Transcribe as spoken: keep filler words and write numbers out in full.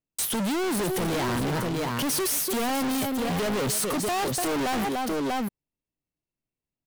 studioso italiano che sostiene di aver scoperto la